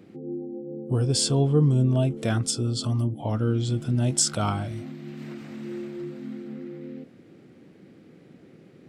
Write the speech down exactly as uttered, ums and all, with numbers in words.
where the silver moonlight dances on the waters of the night sky.